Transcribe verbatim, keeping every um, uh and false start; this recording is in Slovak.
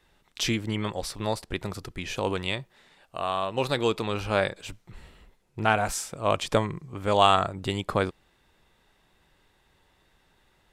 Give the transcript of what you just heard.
či vnímam osobnosť pri tom, kto to píše, alebo nie. Uh, možno kvôli tomu, že, že naraz uh, čítam veľa denníkov aj